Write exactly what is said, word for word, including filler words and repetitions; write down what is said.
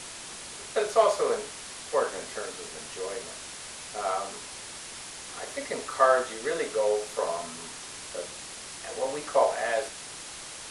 But it's also important in terms of enjoyment. Um, I think in cards you really go from the, what we call as